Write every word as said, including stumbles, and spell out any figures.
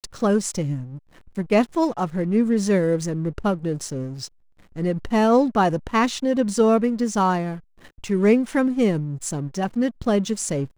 close to him, forgetful of her new reserves and repugnances, and impelled by the passionate absorbing desire to wring from him some definite pledge of safety.